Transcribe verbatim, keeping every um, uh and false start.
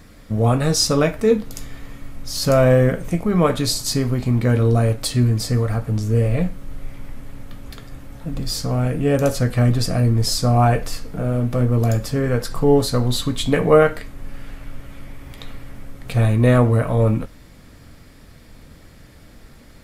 one has selected. So I think we might just see if we can go to layer two and see what happens there. This site, yeah, that's okay. Just adding this site, uh, Boba layer two, that's cool. So we'll switch network. Okay, now we're on